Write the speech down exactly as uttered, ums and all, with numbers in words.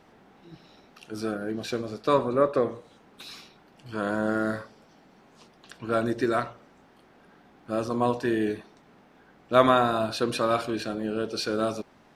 זה, אם השם הזה טוב או לא טוב. ו... ועניתי לה. ואז אמרתי, למה השם שלח לי שאני אראה את השאלה הזאת?